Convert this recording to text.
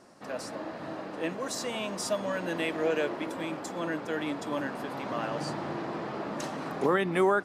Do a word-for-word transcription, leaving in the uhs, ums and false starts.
Tesla. And we're seeing somewhere in the neighborhood of between two hundred thirty and two hundred fifty miles. We're in Newark.